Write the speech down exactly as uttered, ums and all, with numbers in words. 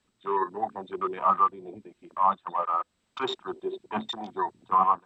जो लोग हैं जिन्होंने आज़ादी नहीं देखी, आज हमारा ट्विस्ट विद डेस्टिनी जो जवाहरलाल